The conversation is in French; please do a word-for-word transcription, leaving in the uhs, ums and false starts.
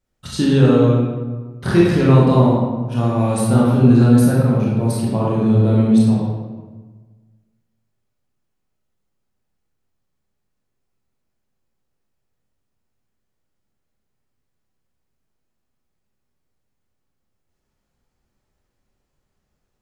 Si, heu, très, très longtemps, genre, heu, c'était un film des années cinquante, je pense, qui parlait de la même histoire.